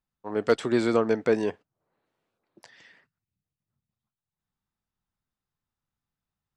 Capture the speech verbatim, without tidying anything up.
On met pas tous les œufs dans le même panier.